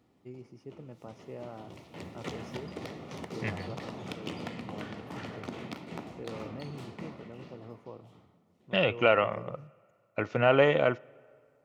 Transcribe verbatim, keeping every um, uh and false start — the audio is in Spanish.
De diecisiete me pasé a, a P C, que era Ujú. básicamente como dijiste, pero no es indistinto, me gustan las dos formas. No Eh, juego claro, al final es, al,